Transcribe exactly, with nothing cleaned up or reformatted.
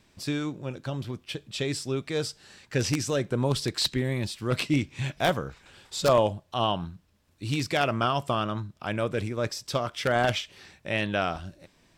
too when it comes with Ch- Chase Lucas, because he's like the most experienced rookie ever. So um, he's got a mouth on him. I know that he likes to talk trash, and uh,